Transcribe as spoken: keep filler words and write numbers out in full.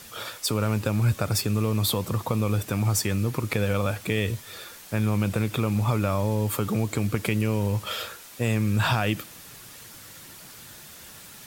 seguramente vamos a estar haciéndolo nosotros cuando lo estemos haciendo, porque de verdad es que en el momento en el que lo hemos hablado fue como que un pequeño eh, hype.